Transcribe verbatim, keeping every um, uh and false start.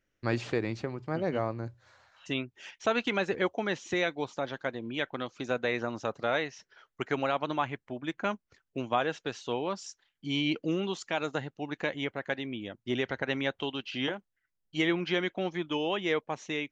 mais diferente é muito mais Uhum. legal, né? Sim. Sabe que, mas eu comecei a gostar de academia quando eu fiz há dez anos atrás, porque eu morava numa república com várias pessoas e um dos caras da república ia pra academia. E ele ia pra academia todo dia. E ele um dia me convidou e aí eu passei